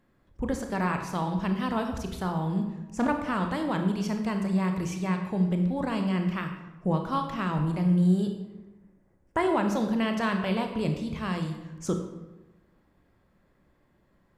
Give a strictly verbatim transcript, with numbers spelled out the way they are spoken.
พุทธศักราช สองพันห้าร้อยหกสิบสอง สำหรับข่าวไต้หวันมีดิฉันกัญจยากฤษยาคมเป็นผู้รายงานค่ะหัวข้อข่าวมีดังนี้ไต้หวันส่งคณาจารย์ไปแลกเปลี่ยนที่ไทยสุด